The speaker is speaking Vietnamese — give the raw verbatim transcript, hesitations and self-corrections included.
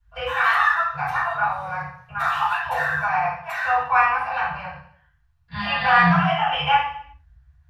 tiến hóa cảm giác ban đầu là nó hấp thụ và các cơ quan nó sẽ làm việc. Thì bà có thấy là bị đang